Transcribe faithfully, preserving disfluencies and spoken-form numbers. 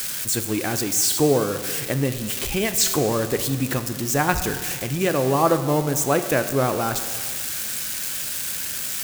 as a scorer, and then he can't score, that he becomes a disaster. And he had a lot of moments like that throughout last